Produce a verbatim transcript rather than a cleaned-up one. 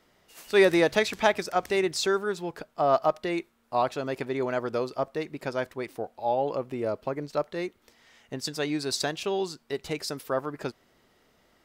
So yeah, the uh, texture pack is updated. Servers will uh, update. I'll actually make a video whenever those update because I have to wait for all of the uh, plugins to update. And since I use Essentials, it takes them forever because